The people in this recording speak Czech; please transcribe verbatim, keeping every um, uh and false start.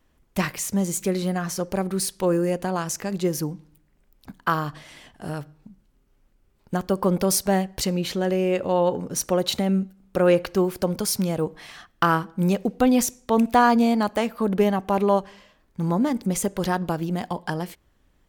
tak jsme zjistili, že nás opravdu spojuje ta láska k jazzu. A na to konto jsme přemýšleli o společném projektu v tomto směru. A mě úplně spontánně na té chodbě napadlo, no moment, my se pořád bavíme o Elle